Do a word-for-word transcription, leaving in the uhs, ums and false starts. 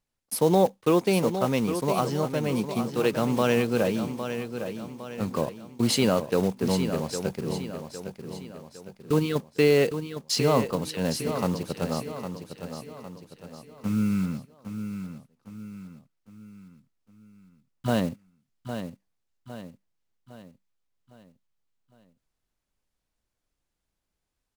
そのプロテインのために、その味のために筋トレ頑張れるぐらい、なんか美味しいなって思って飲んでましたけど、人によって違うかもしれないですね、感じ方が。うん。はい。はい。はい。はい。はい。